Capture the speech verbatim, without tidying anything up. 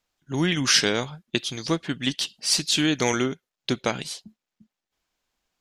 Louis Loucheur est une voie publique située dans le de Paris.